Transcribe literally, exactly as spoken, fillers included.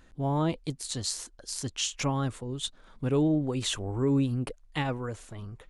Why? It's just such trifles, but always ruining everything.